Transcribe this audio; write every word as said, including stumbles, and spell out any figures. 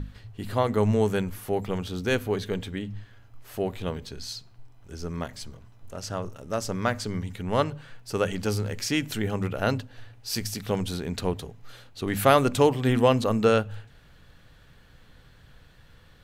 he can't go more than four kilometers. Therefore, it's going to be four kilometers. Is a maximum. That's how. That's a maximum he can run, so that he doesn't exceed three hundred sixty kilometers in total. So we found the total he runs under